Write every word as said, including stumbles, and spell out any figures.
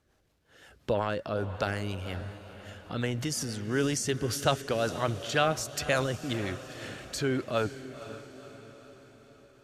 by obeying him. I mean, this is really simple stuff, guys. I'm just telling you to obey.